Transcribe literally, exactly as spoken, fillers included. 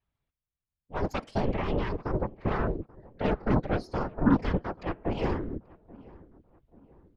เราจะเขียนรายงานความบกพร่องและควรตรวจสอบผลการตอบรับหรือยัง